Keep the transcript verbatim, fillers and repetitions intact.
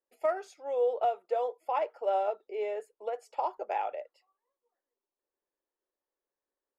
First rule of Don't Fight Club is let's talk about it.